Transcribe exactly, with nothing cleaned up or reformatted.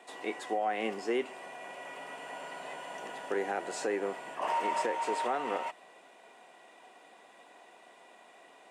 X, Y and Z. It's pretty hard to see the X-axis one, but